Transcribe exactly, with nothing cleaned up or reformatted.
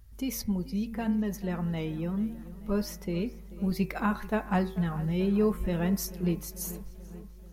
Estis muzikan mezlernejon, poste muzikarta altlernejo Ferenc Liszt.